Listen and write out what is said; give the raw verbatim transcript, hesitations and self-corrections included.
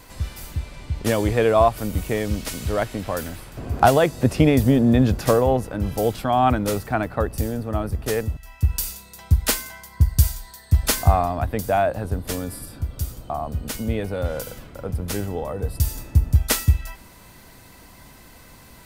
You know, we hit it off and became directing partners. I liked the Teenage Mutant Ninja Turtles and Voltron and those kind of cartoons when I was a kid. Um, I think that has influenced um, me as a, as a visual artist.